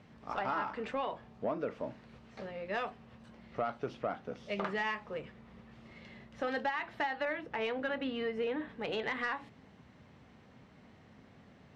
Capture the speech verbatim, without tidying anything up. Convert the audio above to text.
So Aha. I have control. Wonderful. So there you go. Practice, practice. Exactly. So in the back feathers, I am going to be using my eight and a half